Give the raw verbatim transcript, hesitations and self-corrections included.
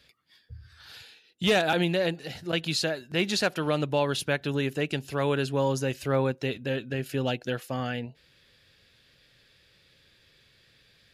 Yeah, I mean, and like you said, they just have to run the ball respectively. If they can throw it as well as they throw it, they they, they feel like they're fine.